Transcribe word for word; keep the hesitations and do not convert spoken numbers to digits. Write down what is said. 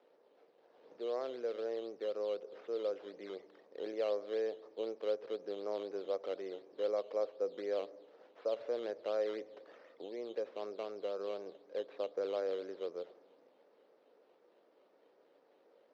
Durant le règne d'Hérode, sur la Judée, il y avait un prêtre du nom de Zacharie, de la classe d'Abia. Sa femme était une descendante d'Aaron et s'appelait Élisabeth.